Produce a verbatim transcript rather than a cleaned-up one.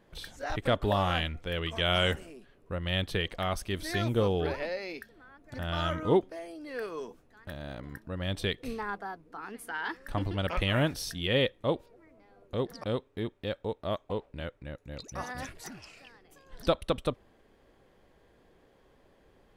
Pickup line. There we go. Romantic. Ask if single. Um, oh. Um, romantic. Compliment appearance. Yeah. Oh. Oh. Oh. Oh. Yeah. Oh. Oh. Oh. No. No. No. No. No. Stop. Stop. Stop.